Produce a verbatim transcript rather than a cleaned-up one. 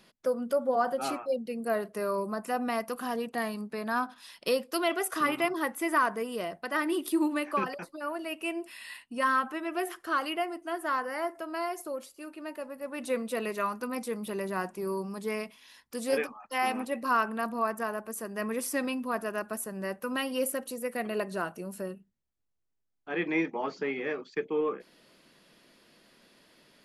तुम तो बहुत अच्छी हाँ। पेंटिंग करते हो। मतलब मैं तो खाली टाइम पे ना, एक तो मेरे पास खाली हम्म। टाइम हद से ज्यादा ही है, पता नहीं क्यों। मैं कॉलेज में हूँ लेकिन यहाँ पे मेरे पास खाली टाइम इतना ज्यादा है, तो मैं सोचती हूँ कि मैं कभी कभी जिम चले जाऊँ, तो मैं जिम चले जाती हूँ। मुझे तुझे अरे तो वाह। पता है हम्म। मुझे भागना बहुत ज्यादा पसंद है, मुझे स्विमिंग बहुत ज्यादा पसंद है, तो मैं ये सब चीजें करने लग जाती हूँ फिर। अरे नहीं, बहुत सही है उससे तो।